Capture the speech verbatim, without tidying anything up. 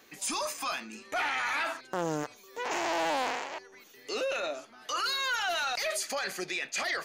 Too funny. Ugh. Ugh. It's fun for the entire